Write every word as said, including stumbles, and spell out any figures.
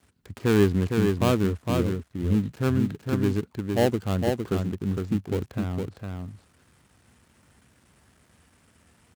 to carry his mission farther, farther afield. He determined to visit to visit all the kinds of prisons in the seaport towns.